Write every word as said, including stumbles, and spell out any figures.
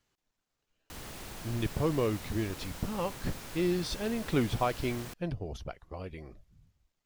Nipomo Community Park is and includes hiking and horseback riding.